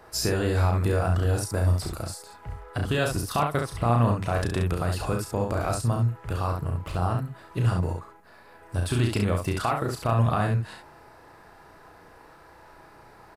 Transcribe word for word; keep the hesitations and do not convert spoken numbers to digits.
Serie haben wir Andreas Werner zu Gast. Andreas ist Tragwerksplaner und leitet den Bereich Holzbau bei Assmann, Beraten und Plan in Hamburg. Natürlich gehen wir auf die Tragwerksplanung ein.